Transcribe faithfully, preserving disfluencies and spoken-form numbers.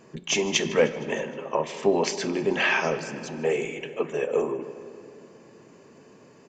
The gingerbread men are forced to live in houses made of their own.